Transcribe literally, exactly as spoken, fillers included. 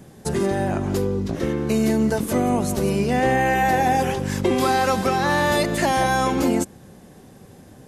In the frosty air, where a bright town is